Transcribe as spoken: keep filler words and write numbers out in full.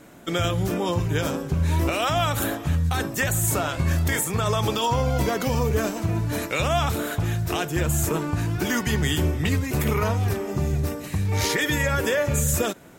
На моря, ах, Одесса, ты знала много горя. Ах, Одесса, любимый, милый край. Живи, Одесса.